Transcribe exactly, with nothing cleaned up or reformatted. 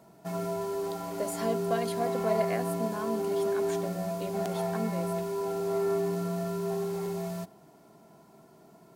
Deshalb war ich heute bei der ersten namentlichen Abstimmung eben nicht anwesend.